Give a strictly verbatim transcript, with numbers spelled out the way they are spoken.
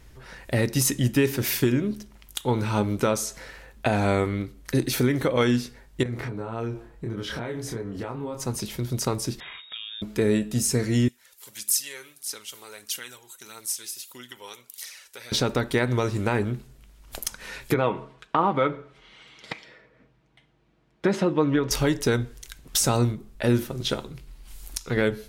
äh, diese Idee verfilmt und haben das, ähm, ich verlinke euch ihren Kanal in der Beschreibung, sie werden im Januar zwanzig fünfundzwanzig die, die Serie publizieren. Sie haben schon mal einen Trailer hochgeladen, ist richtig cool geworden. Daher schaut da gerne mal hinein. Genau, aber deshalb wollen wir uns heute Psalm elf anschauen. Okay.